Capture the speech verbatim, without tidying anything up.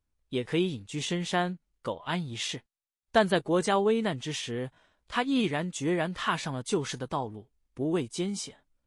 也可以隐居深山，苟安一世。但在国家危难之时，他毅然决然踏上了救世的道路，不畏艰险，